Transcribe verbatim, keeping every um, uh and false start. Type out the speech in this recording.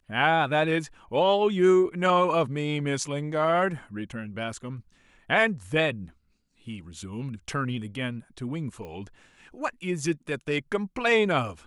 "Ah, that is all you know of me, Miss Lingard," returned Bascom. "And then," he resumed, turning again to Wingfold, "what is it that they complain of?